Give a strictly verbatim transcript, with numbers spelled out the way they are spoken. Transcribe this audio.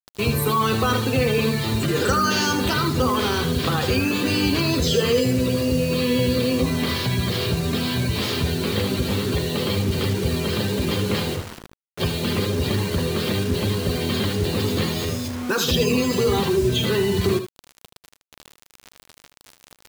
Oj part game, героям Кантона по имени Джей. Наш Джей был обычным.